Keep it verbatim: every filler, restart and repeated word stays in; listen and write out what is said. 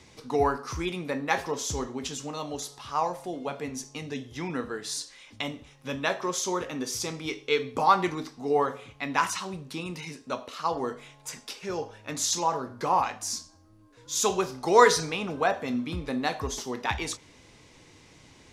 Gorr creating the Necrosword, which is one of the most powerful weapons in the universe. And the Necrosword and the symbiote, it bonded with Gorr, and that's how he gained his, the power to kill and slaughter gods. So with Gorr's main weapon being the Necrosword, that is